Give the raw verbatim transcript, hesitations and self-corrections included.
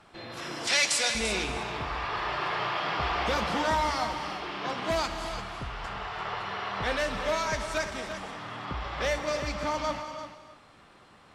Takes a knee. The crowd erupts. And in five seconds, they will become a